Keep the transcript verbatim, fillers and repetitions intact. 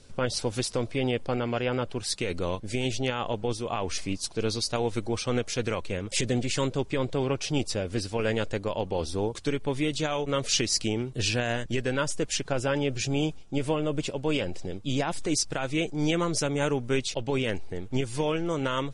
Państwo, wystąpienie pana Mariana Turskiego, więźnia obozu Auschwitz, które zostało wygłoszone przed rokiem, w siedemdziesiątą piątą rocznicę wyzwolenia tego obozu, który powiedział nam wszystkim, że jedenaste przykazanie brzmi: nie wolno być obojętnym. I ja w tej sprawie nie mam zamiaru być obojętnym. Nie wolno nam